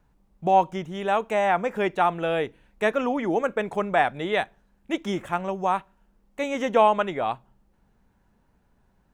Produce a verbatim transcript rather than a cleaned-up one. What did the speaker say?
บอกกี่ทีแล้วแกไม่เคยจำเลยแกก็รู้อยู่ว่ามันเป็นคนแบบนี้อ่ะนี่กี่ครั้งแล้ววะแกยังจะยอมมันอีกเหรอ